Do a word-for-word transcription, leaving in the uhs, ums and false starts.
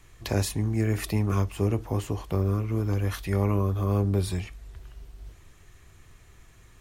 تصمیم گرفتیم ابزار پاسخ دادن رو در اختیار آنها هم بذاریم.